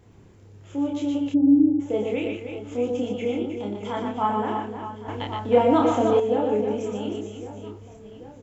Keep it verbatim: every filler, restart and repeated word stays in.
Full chicken Cedric, fruity drink, and Tan Hua Luck. Uh, You are not familiar with these names?